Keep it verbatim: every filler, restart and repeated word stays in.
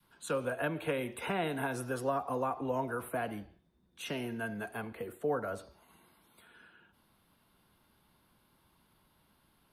So the M K ten has this lot, a lot longer fatty chain than the M K four does.